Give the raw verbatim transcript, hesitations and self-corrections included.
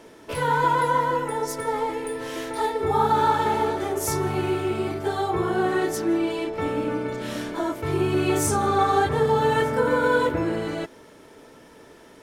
Carols play, and wild and sweet the words repeat of peace on earth, goodwill.